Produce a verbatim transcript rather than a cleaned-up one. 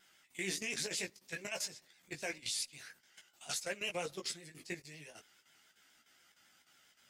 Из них, значит, тринадцать металлических, остальные воздушные винты деревянные.